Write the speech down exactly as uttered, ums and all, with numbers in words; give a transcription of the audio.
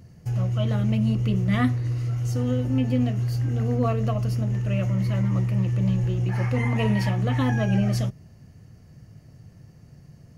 So, kailangan may ngipin na. So, medyo nag-worried ako, tapos nag-pray ako na sana magkangipin na yung baby ko. Pero magaling na siya ang lakad, magaling na siya